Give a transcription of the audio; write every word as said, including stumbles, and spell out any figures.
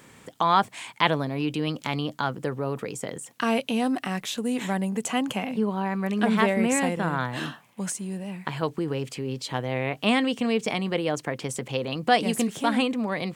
off. Adeline, are you doing any of the road races? I am actually running the ten K. You are. I'm running the I'm half very marathon. Excited. We'll see you there. I hope we wave to each other, and we can wave to anybody else participating. But yes, you can, can find more information